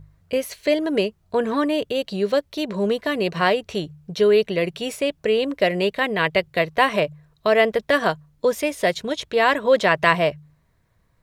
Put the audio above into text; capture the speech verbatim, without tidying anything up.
इस फ़िल्म में उन्होंने एक युवक की भूमिका निभाई थी जो एक लड़की से प्रेम करने का नाटक करता है और अंततः उसे सचमुच प्यार हो जाता है।